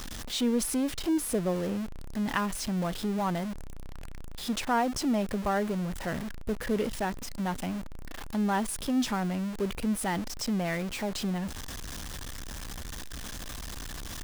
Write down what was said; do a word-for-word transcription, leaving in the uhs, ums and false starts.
She received him civilly, and asked him what he wanted. He tried to make a bargain with her, but could effect nothing, unless King Charming would consent to marry Troutina.